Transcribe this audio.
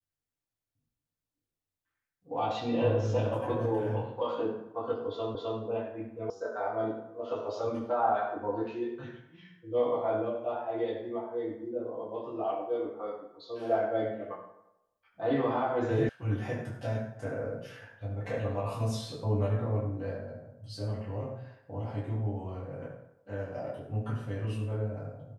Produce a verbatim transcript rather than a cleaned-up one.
وعشان يقابل السقا واخد واخد واخد حسام حسام رايح بيه الجامعة. السقا عمل واخد حسام بتاع كوبابيكي اللي هو اللي هو بتاع حاجة قديمة حاجة جديدة بقى بطل العربية والحسام يلعب بيها الجامعة. أيوه هعمل زي. والحته بتاعت آه، لما كان لما راح خلاص اول ما رجعوا ال- بالزمن لورا وراح يجيبوا آه، آه، ممكن فيروز وبقى